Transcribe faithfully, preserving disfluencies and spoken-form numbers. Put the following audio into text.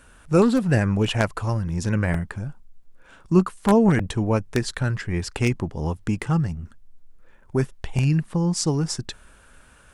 Those of them which have colonies in America look forward to what this country is capable of becoming, with painful solicitude.